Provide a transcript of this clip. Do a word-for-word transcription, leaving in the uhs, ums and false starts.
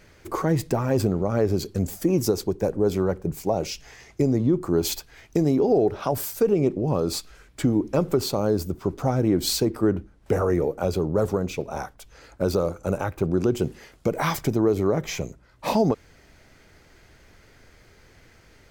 Christ dies and rises and feeds us with that resurrected flesh in the Eucharist. In the old, how fitting it was to emphasize the propriety of sacred burial as a reverential act, as a, an act of religion. But after the resurrection, how much